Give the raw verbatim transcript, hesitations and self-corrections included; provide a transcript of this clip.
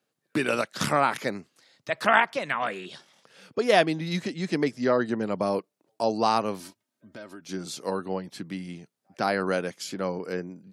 bit of the Kraken. The Kraken, oi. But yeah, I mean, you can you can make the argument about a lot of beverages are going to be diuretics, you know, and